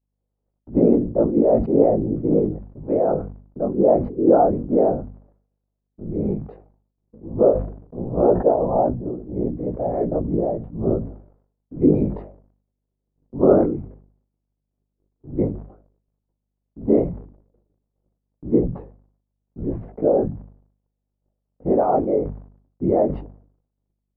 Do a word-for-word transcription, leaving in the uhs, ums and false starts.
Will, W H A L E, will, will, W H E R E, will, wait, w, w का आवाज जो ये देता है W H, w, wait, whirl, whip, with, with, whisker, फिर आगे P H,